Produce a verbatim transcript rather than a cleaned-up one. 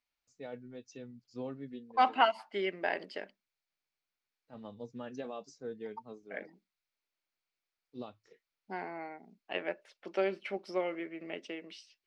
Nasıl yardım edeceğim zor bir bilmece. Ama pas diyeyim bence. Tamam, o zaman cevabı söylüyorum, hazır ol. Kulak. Ha, evet, bu da çok zor bir bilmeceymiş.